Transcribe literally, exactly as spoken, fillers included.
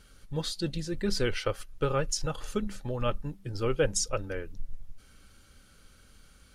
musste diese Gesellschaft bereits nach fünf Monaten Insolvenz anmelden.